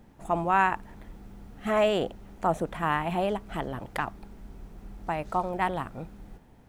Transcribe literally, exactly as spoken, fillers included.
ความว่าให้ตอนสุดท้ายให้หันหลังกลับไปกล้องด้านหลัง